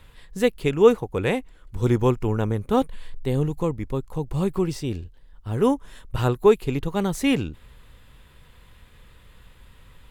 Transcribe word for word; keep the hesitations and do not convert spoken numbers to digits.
যে খেলুৱৈসকলে ভলীবল টুৰ্ণামেণ্টত তেওঁলোকৰ বিপক্ষক ভয় কৰিছিল আৰু ভালকৈ খেলি থকা নাছিল।